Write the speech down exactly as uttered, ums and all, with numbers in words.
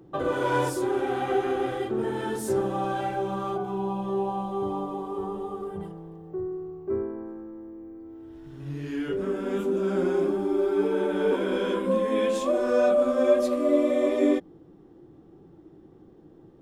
Blessed Messiah born, near Bethlehem, near shepherds' king.